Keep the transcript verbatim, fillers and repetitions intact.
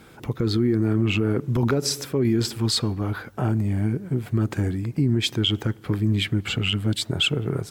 pokazuje nam, że bogactwo jest w osobach, a nie w materii. I myślę, że tak powinniśmy przeżywać nasze relacje.